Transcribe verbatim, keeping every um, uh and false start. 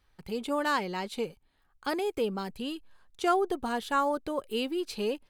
સાથે જોડાયેલા છે અને તેમાંથી ચૌદ ભાષાઓ તો એવી છે